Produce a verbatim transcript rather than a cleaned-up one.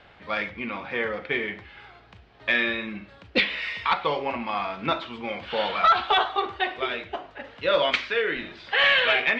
like, you know, hair up here. And I thought one of my nuts was gonna fall out. Oh my like, God. Yo, I'm serious. Like, any